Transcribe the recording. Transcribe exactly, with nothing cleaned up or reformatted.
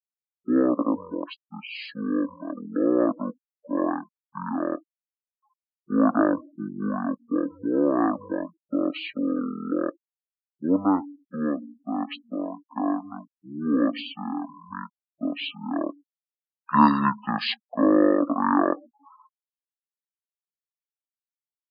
varmasti Suomen laadukkaimpia. Voidaan puhua jopa maailman tasolla. Monet tuotteista on käynyt vuosien mittaisia kehityskaaria.